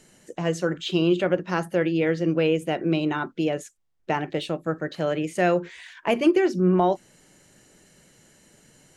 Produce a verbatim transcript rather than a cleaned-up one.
has sort of changed over the past thirty years in ways that may not be as beneficial for fertility. So I think there's multiple